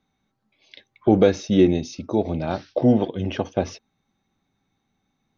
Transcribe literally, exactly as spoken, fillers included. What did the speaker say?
Aubaci Hennessy Corona couvre une surface